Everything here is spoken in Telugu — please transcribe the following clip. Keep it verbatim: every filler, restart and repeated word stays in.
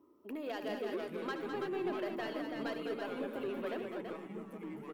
యజ్ఞయాగాదులు మతపరమైన వ్రతాలు మరియు బహుమతులు ఇవ్వడం